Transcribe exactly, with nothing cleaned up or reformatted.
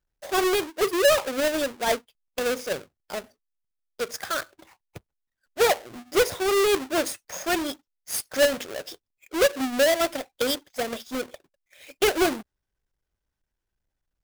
Hominid is not really like anything of its kind. Well, this hominid was pretty strange looking. It looked more like an ape than a human. It was